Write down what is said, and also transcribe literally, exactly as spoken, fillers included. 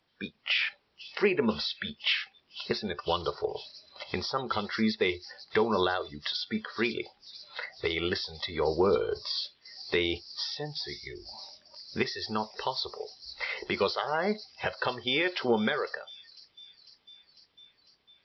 speech. Freedom of speech. Isn't it wonderful? In some countries they don't allow you to speak freely. They listen to your words. They censor you. This is not possible, because I have come here to America.